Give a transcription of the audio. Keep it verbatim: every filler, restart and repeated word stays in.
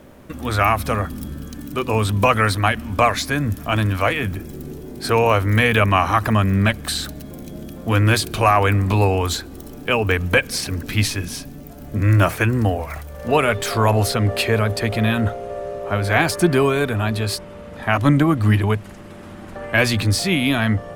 Was after, that those buggers might burst in uninvited. So I've made a Mahakaman mix. When this ploughing blows, it'll be bits and pieces. Nothing more. What a troublesome kid I'd taken in. I was asked to do it, and I just happened to agree to it. As you can see, I'm